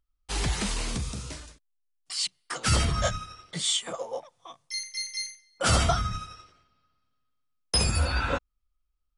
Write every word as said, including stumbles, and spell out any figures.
しょ